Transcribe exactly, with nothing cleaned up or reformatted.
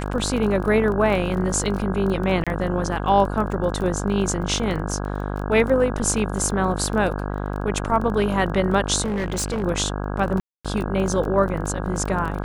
proceeding a greater way in this inconvenient manner than was at all comfortable to his knees and shins, Waverley perceived the smell of smoke, which probably had been much sooner distinguished by the more acute nasal organs of his guide.